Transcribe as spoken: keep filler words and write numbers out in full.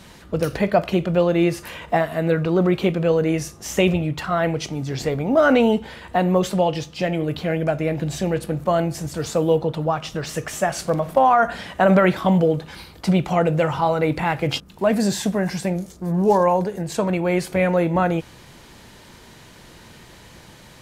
with their pickup capabilities and, and their delivery capabilities, saving you time, which means you're saving money, and most of all, just genuinely caring about the end consumer. It's been fun since they're so local to watch their success from afar, and I'm very humbled to be part of their holiday package. Life is a super interesting world in so many ways, family, money.